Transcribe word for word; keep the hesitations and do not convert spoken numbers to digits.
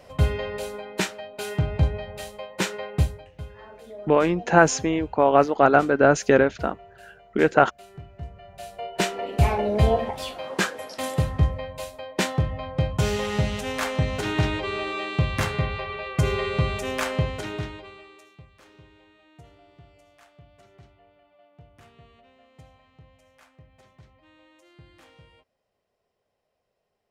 با این تصمیم کاغذ و قلم به دست گرفتم. روی تخت